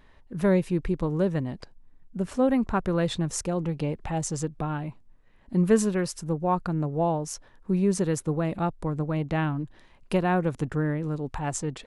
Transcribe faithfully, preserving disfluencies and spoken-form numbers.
Very few people live in it. The floating population of Skeldergate passes it by, and visitors to the Walk on the Walls, who use it as the way up or the way down, get out of the dreary little passage